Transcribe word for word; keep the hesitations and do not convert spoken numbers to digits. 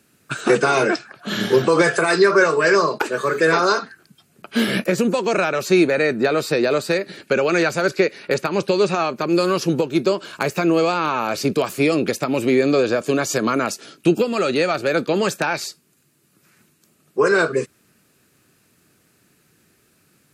¿Qué tal? Un poco extraño, pero bueno, mejor que nada. Es un poco raro, sí, Beret, ya lo sé, ya lo sé, pero bueno, ya sabes que estamos todos adaptándonos un poquito a esta nueva situación que estamos viviendo desde hace unas semanas. ¿Tú cómo lo llevas, Beret? ¿Cómo estás? Bueno, al principio